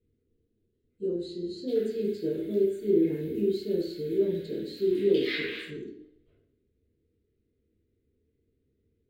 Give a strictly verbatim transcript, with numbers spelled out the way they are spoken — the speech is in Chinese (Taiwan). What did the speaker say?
有时设计者会自然预设使用者是右撇子。